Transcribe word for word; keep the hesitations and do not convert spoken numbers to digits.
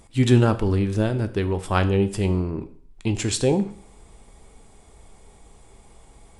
You do not believe then that they will find anything interesting?